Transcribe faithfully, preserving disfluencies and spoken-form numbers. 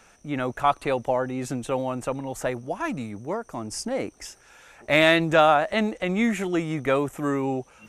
you know, cocktail parties and so on, someone will say, why do you work on snakes? And, uh, and, and usually you go through